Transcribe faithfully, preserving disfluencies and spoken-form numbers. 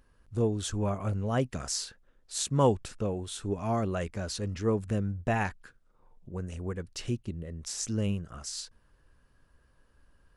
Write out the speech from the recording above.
Those who are unlike us smote those who are like us and drove them back when they would have taken and slain us.